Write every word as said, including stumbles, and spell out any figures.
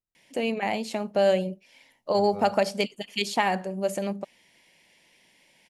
e mais champanhe. Ou o Exato. pacote deles é fechado, você não